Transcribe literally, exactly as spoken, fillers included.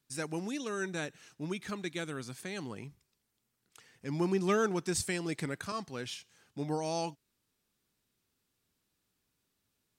is that when we learn that when we come together as a family, and when we learn what this family can accomplish, when we're all